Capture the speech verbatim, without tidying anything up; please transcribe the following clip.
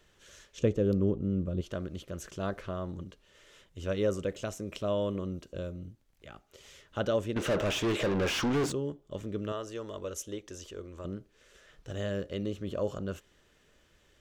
schlechtere Noten, weil ich damit nicht ganz klar kam und ich war eher so der Klassenclown und ähm, ja, hatte auf jeden Fall ein paar Schwierigkeiten in der Schule so, auf dem Gymnasium, aber das legte sich irgendwann. Dann erinnere ich mich auch an eine